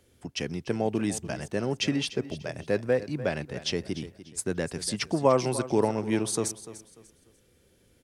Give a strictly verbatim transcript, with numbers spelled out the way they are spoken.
в учебните модули с БНТ на училище по БНТ две и БНТ четири. Следете всичко важно за коронавируса